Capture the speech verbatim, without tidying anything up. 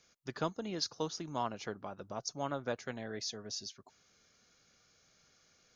The company is closely monitored by the Botswana Veterinary Services Regulator.